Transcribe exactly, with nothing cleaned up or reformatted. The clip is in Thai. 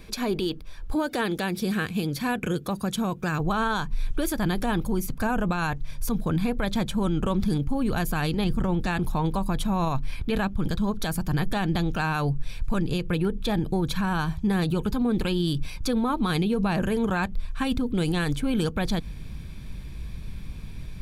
ชัยดิษฐ์ผู้ว่าการการเคหะแห่งชาติหรือกคช.กล่าวว่าด้วยสถานการณ์โควิด สิบเก้า ระบาดส่งผลให้ประชาชนรวมถึงผู้อยู่อาศัยในโครงการของกคช.ได้รับผลกระทบจากสถานการณ์ดังกล่าวพลเอกประยุทธ์จันทร์โอชานายกรัฐมนตรีจึงมอบหมายนโยบายเร่งรัดให้ทุกหน่วยงานช่วยเหลือประชาชน